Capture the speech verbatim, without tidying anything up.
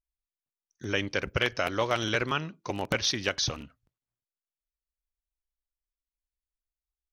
La interpreta Logan Lerman como Percy Jackson.